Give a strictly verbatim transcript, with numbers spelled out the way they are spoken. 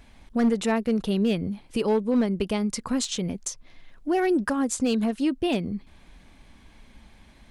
When the dragon came in, the old woman began to question it. "Where in God's name have you been?"